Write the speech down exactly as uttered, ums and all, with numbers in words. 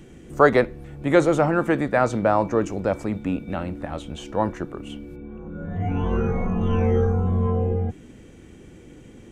frigate, because those one hundred fifty thousand battle droids will definitely beat nine thousand stormtroopers.